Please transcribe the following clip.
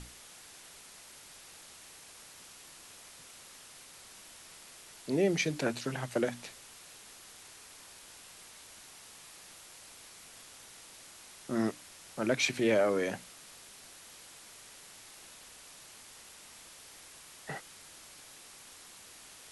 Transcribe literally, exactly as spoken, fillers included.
ليه مش انت هتروح الحفلات؟ مم. مالكش فيها قوي يعني.